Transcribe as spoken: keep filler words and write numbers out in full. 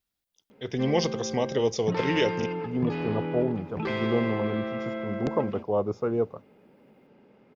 Это не может рассматриваться в отрыве от необходимости наполнить определенным аналитическим духом доклады Совета.